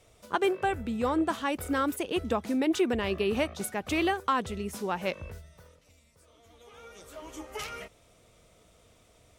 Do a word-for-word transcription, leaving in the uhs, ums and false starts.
अब इन पर beyond the Heights नाम से एक डॉक्यूमेंट्री बनाई गई है, जिसका ट्रेलर आज रिलीज हुआ है।